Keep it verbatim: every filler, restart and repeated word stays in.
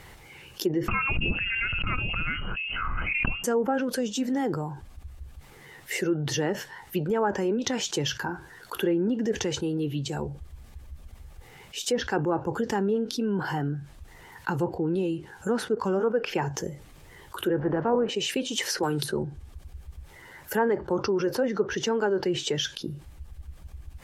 kiedy zauważył coś dziwnego. Wśród drzew widniała tajemnicza ścieżka, której nigdy wcześniej nie widział. Ścieżka była pokryta miękkim mchem, a wokół niej rosły kolorowe kwiaty, które wydawały się świecić w słońcu. Franek poczuł, że coś go przyciąga do tej ścieżki.